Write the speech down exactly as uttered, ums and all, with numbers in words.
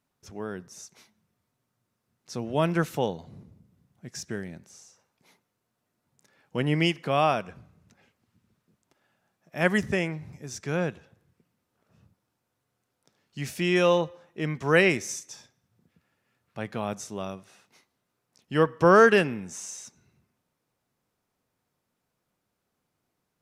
with words. It's a wonderful experience. When you meet God, everything is good. You feel embraced by God's love. Your burdens